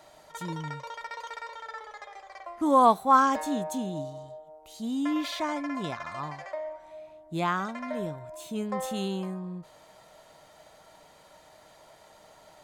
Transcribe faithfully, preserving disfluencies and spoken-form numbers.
今落花寂寂啼山鸟，杨柳青青